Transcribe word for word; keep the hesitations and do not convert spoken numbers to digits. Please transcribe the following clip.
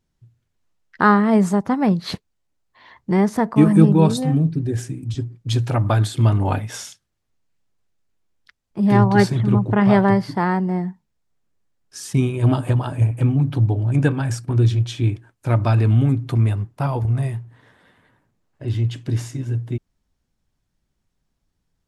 Ah, exatamente. Nessa Eu, eu gosto correria muito desse, de, de trabalhos manuais. é Eu estou sempre ótimo para ocupado. relaxar, né? Sim, é uma, é uma, é, é muito bom. Ainda mais quando a gente trabalha muito mental, né? A gente precisa ter